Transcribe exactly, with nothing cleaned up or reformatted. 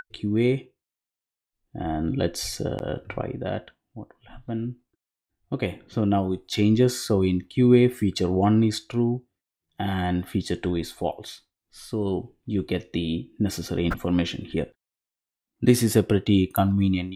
Q A, and let's uh, try that. What will happen? Okay, so now it changes. So in Q A, feature one is true and feature two is false. So you get the necessary information here. This is a pretty convenient